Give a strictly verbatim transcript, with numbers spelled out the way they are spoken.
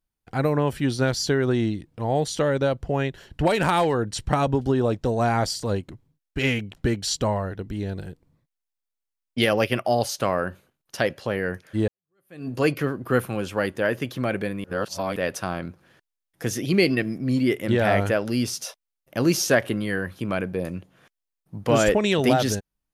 I don't know if he was necessarily an all-star at that point. Dwight Howard's probably like the last like big, big star to be in it. Yeah, like an all-star type player. Yeah. Griffin, Blake Griffin was right there. I think he might have been in the other song at that time because he made an immediate impact. Yeah. At least, at least second year he might have been. But it was twenty eleven. They just,